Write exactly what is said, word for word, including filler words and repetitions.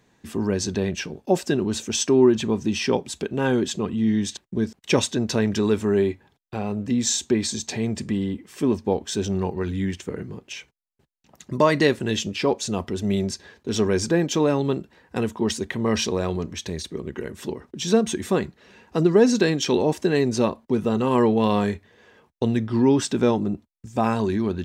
for residential. Often it was for storage above these shops, but now it's not used with just-in-time delivery, and these spaces tend to be full of boxes and not really used very much. By definition, shops and uppers means there's a residential element and of course the commercial element, which tends to be on the ground floor, which is absolutely fine. And the residential often ends up with an R O I on the gross development value, or the